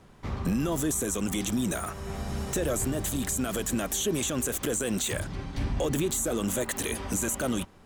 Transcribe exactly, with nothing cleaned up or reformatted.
Nowy sezon Wiedźmina. Teraz Netflix nawet na trzy miesiące w prezencie. Odwiedź salon Wektry, zeskanuj